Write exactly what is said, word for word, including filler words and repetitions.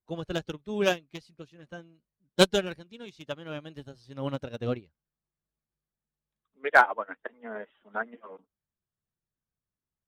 cómo está la estructura, en qué situación están, tanto en el argentino y si también obviamente estás haciendo alguna otra categoría. Mira, bueno, este año es un año